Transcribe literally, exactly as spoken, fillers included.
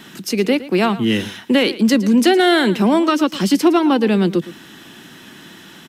붙이기도 했고요. 예. 근데 이제 문제는 병원 가서 다시 처방받으려면 또